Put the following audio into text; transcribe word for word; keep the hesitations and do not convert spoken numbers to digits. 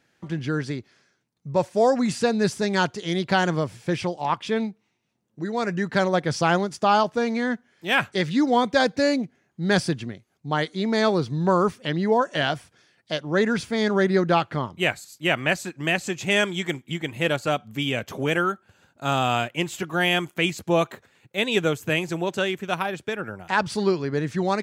jersey. Before we send this thing out to any kind of official auction, we want to do kind of like a silent style thing here. Yeah. If you want that thing, message me. My email is Murph, M U R F, at Raiders Fan Radio dot com. Yes. Yeah. Message message him. You can you can hit us up via Twitter, uh, Instagram, Facebook, any of those things, and we'll tell you if you're the highest bidder or not. Absolutely. But if you want to